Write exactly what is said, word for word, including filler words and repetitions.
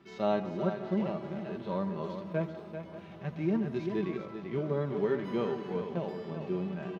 Decide what cleanup methods are most effective. At the end of this video, you'll learn where to go for help when doing that.